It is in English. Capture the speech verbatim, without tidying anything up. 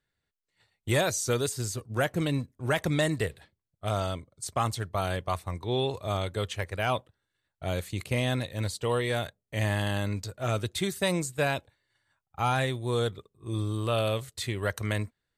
Yes, so this is recommend recommended, um, sponsored by Bafangul. Uh, go check it out uh, if you can in Astoria. And uh, the two things that I would love to recommend